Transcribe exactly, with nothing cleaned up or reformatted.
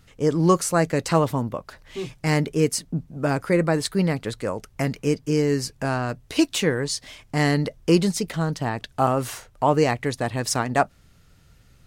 It looks like a telephone book, mm. and it's uh, created by the Screen Actors Guild, and it is uh, pictures and agency contact of all the actors that have signed up.